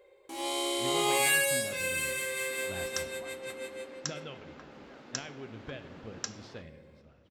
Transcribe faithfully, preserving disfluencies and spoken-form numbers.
It was like nineteen, I believe, last night. No, nobody. And I wouldn't have bet it, but I'm just saying it.